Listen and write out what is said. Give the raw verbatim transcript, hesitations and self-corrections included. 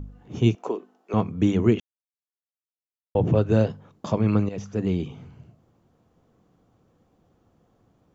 He could not be reached for further commitment yesterday.